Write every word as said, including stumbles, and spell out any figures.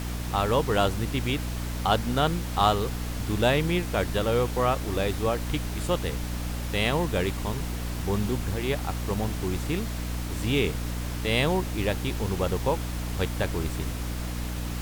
আৰৱ ৰাজনীতিবিদ আদনান আল-দুলাইমীৰ কাৰ্যালয়ৰ পৰা ওলাই যোৱাৰ ঠিক পিছতে তেওঁৰ গাড়ীখন বন্দুকধাৰীয়ে আক্ৰমণ কৰিছিল, যিয়ে তেওঁৰ ইৰাকী অনুবাদকক হত্যা কৰিছিল।